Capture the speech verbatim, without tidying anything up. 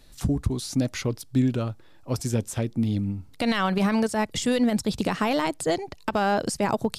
Fotos, Snapshots, Bilder aus dieser Zeit nehmen. Genau, und wir haben gesagt, schön, wenn es richtige Highlights sind, aber es wäre auch okay,